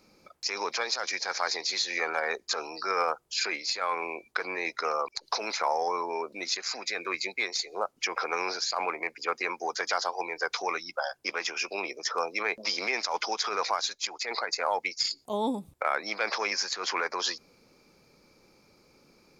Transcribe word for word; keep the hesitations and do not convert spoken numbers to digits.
结果钻下去才发现，其实原来整个水箱跟那个空调那些附件都已经变形了，就可能沙漠里面比较颠簸，再加上后面再拖了一百一百九十公里的车，因为里面找拖车的话是九千块钱澳币起哦，啊，一般拖一次车出来都是。